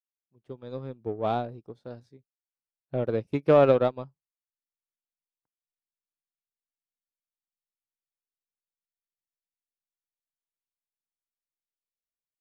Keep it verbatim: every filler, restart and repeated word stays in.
mucho menos en bobadas y cosas así. La verdad es que hay que valorar más.